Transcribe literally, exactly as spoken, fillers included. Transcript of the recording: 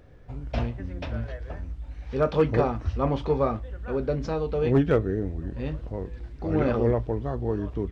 Okay. ¿Y la troika, oh. la Moscova, la vuelta danzado también? Oui, también, oui. ¿Eh? ¿Cómo es? Con la polka, con YouTube.